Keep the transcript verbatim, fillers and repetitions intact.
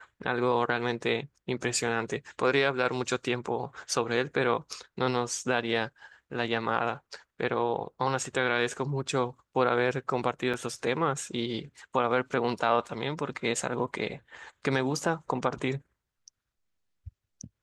Algo realmente impresionante. Podría hablar mucho tiempo sobre él, pero no nos daría la llamada. Pero aún así te agradezco mucho por haber compartido esos temas y por haber preguntado también, porque es algo que, que me gusta compartir.